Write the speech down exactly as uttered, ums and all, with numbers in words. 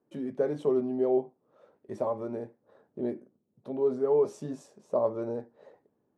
tu es allé sur le numéro et ça revenait. Et mais ton doigt zéro, six, ça revenait.